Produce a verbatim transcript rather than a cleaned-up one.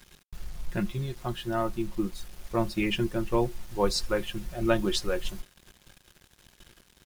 Continued functionality includes pronunciation control, voice selection, and language selection.